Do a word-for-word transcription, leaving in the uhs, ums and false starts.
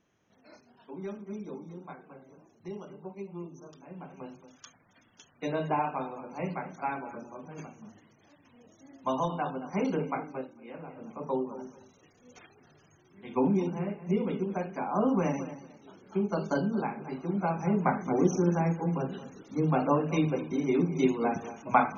Cũng giống ví dụ như mặt mình, nếu mà không có cái gương sao mình thấy mặt mình. Cho nên đa phần là mình thấy mặt ta mà mình không thấy mặt mình. Mà hôm nào mình thấy được mặt mình nghĩa là mình có tu rồi. Thì cũng như thế, nếu mà chúng ta trở về, chúng ta tĩnh lặng thì chúng ta thấy mặt mũi xưa nay của mình. Nhưng mà đôi khi mình chỉ hiểu chiều là mặt